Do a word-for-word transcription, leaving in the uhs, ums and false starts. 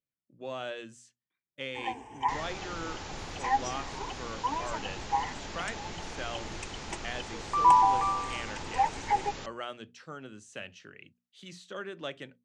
was a writer, philosopher, artist who described himself as a socialist anarchist around the turn of the century. He started like an